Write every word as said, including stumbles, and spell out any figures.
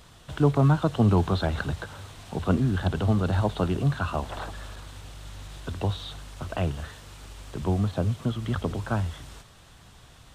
Het lopen marathonlopers eigenlijk. Over een uur hebben de honden de helft alweer ingehaald. Het bos wordt ijlig. De bomen staan niet meer zo dicht op elkaar.